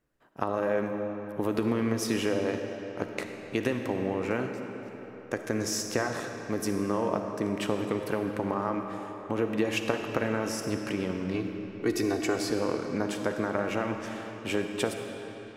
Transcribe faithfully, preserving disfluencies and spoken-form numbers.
Ale uvedomujeme si, že ak jeden pomôže, tak ten vzťah medzi mnou a tým človekom, ktorému pomáham, môže byť až tak pre nás nepríjemný. Viete, na čo, asi ho, na čo tak narážam? Že čas,